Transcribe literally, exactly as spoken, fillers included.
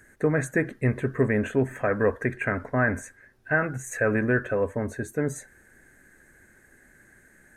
Domestic interprovincial fiber optic trunk lines, and cellular telephone systems.